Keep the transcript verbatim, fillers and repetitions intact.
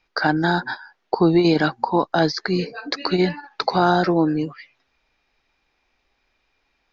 kumenyekana kubera ko azwi twe twarumiwe